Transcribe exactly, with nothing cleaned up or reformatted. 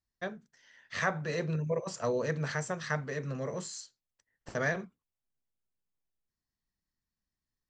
حب ابن مرقص او ابن حسن حب ابن مرقص. تمام.